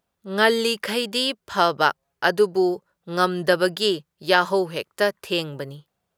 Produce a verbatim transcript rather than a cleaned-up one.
ꯉꯜꯂꯤꯈꯩꯗꯤ ꯐꯕ, ꯑꯗꯨꯕꯨ ꯉꯝꯗꯕꯒꯤ ꯌꯥꯍꯧ ꯍꯦꯛꯇ ꯊꯦꯡꯕꯅꯤ꯫